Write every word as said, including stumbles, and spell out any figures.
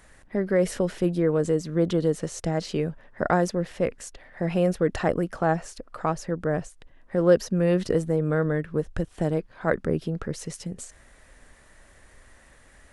Her graceful figure was as rigid as a statue. Her eyes were fixed. Her hands were tightly clasped across her breast. Her lips moved as they murmured with pathetic, heartbreaking persistence.